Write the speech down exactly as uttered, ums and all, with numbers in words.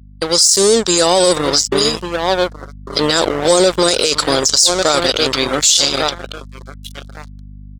It will soon be all over with me, and not one of my acorns has sprouted under your shade.